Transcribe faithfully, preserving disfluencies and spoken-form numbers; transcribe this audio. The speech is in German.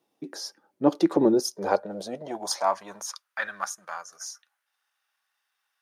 Noch die Kommunisten hatten im Süden Jugoslawiens eine Massenbasis.